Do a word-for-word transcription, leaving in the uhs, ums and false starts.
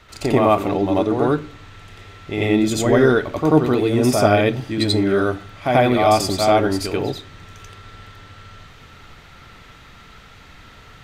came off an old motherboard. And you just wire it appropriately inside using your highly awesome soldering skills.